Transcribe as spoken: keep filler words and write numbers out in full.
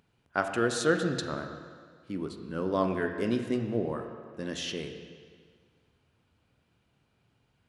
After a certain time, he was no longer anything more than a shape.